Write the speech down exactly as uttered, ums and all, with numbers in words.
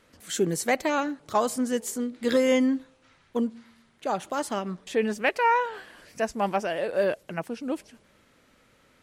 Schönes Wetter, draußen sitzen, grillen und ja, Spaß haben. Schönes Wetter, dass man was äh, an der frischen Luft